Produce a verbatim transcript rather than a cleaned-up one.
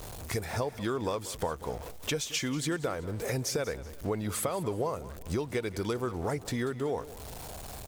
can help your love sparkle. Just choose your diamond and setting. When you've found the one, you'll get it delivered right to your door.